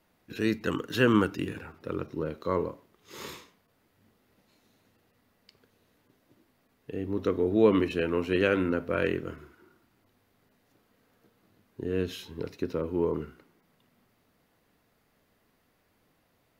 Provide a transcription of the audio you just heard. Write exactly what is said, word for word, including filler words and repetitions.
Siitä, sen mä tiedän. Tällä tulee kala. Ei muuta kuin huomiseen on se jännä päivä. Jes, jatketaan huomenna.